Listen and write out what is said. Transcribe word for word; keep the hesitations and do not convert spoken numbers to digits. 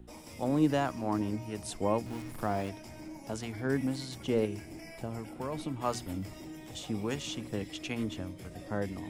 Only that morning he had swelled with pride as he heard Missus J tell her quarrelsome husband that she wished she could exchange him for the Cardinal.